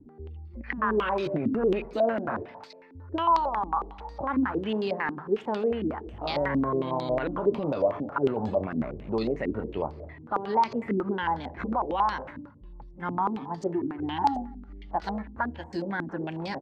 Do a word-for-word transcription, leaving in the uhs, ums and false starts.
ทำไมถึงชื่อวิกเตอร์ก็ความหมายดีค่ะ victory อ่ะเนี่ยนะแล้วเขาเป็นคนแบบว่าอารมณ์ประมาณไหนโดยนิสัยส่วนตัวตอนแรกที่ซื้อมาเนี่ยเขาบอกว่าน้องมันจะดุมันนะแต่ตั้งตั้งแต่ซื้อมาจนวันเนี้ย